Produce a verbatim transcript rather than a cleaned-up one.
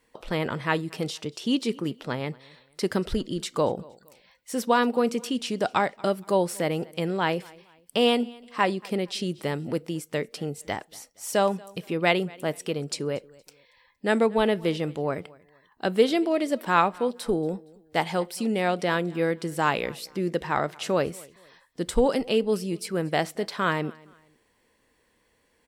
plan on how you can strategically plan to complete each goal. This is why I'm going to teach you the art of goal setting in life and how you can achieve them with these thirteen steps. So, if you're ready, let's get into it. Number one, a vision board. A vision board is a powerful tool that helps you narrow down your desires through the power of choice. The tool enables you to invest the time